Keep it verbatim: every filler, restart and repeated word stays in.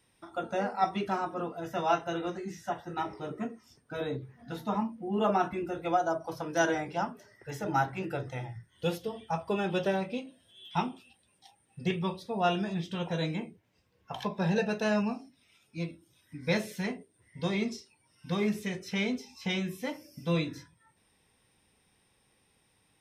करता है। आप भी कहाँ पर ऐसा बात करेगा तो इस हिसाब से नाप करके करें। दोस्तों हम पूरा मार्किंग करके बाद आपको समझा रहे हैं कि हम कैसे मार्किंग करते हैं। दोस्तों आपको मैं बताया कि हम डिप बॉक्स को वॉल में इंस्टॉल करेंगे। आपको पहले बताया हम ये बेस से दो इंच, दो इंच से छः इंच, छः इंच से दो इंच